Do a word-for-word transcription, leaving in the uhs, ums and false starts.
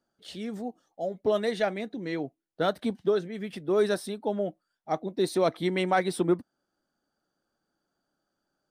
ou um planejamento meu. Tanto que dois mil e vinte e dois, assim como aconteceu aqui, minha imagem sumiu.